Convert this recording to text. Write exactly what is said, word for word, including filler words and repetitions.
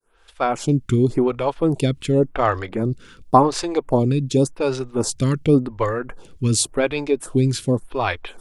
Fastened to, he would often capture a ptarmigan, pouncing upon it just as the startled bird was spreading its wings for flight.